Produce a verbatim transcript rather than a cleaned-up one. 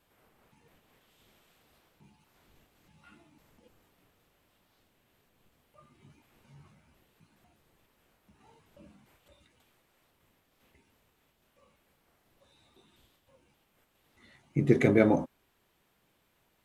Intercambiamo